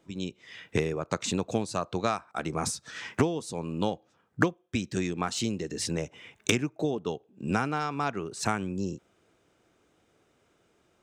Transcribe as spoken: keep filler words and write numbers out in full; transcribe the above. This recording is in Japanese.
日に、えー、私のコンサートがあります。ローソンのロッピーというマシンでですね、L コードななまるさんに